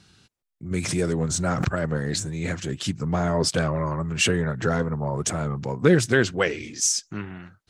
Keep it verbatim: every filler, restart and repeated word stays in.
make the other ones not primaries, then you have to keep the miles down on them and show you're not driving them all the time. And blah. There's there's ways. Mm-hmm.